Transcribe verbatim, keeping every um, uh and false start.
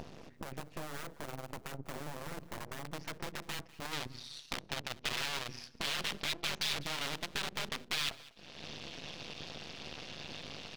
A gente tinha uma época, eu estava falando ontem, mas de setenta e quatro quilos, setenta e três, hoje está passando de oito para oitenta e quatro.